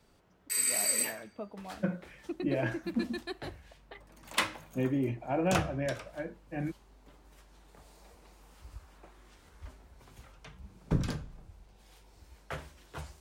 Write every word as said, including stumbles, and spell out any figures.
Yeah, yeah, like Pokemon. Yeah. Maybe, I don't know. I mean, I, and